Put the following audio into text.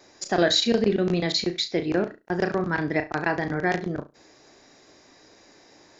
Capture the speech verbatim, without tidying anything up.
La instal·lació d'il·luminació exterior ha de romandre apagada en horari nocturn.